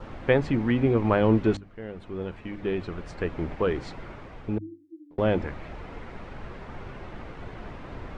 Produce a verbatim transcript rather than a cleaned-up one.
Fancy reading of my own disappearance within a few days of its taking place in the Atlantic.